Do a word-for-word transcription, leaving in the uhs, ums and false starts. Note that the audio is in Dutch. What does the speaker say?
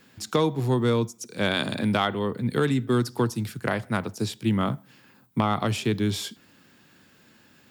Scope bijvoorbeeld uh, en daardoor een early bird korting verkrijgt, nou dat is prima. Maar als je dus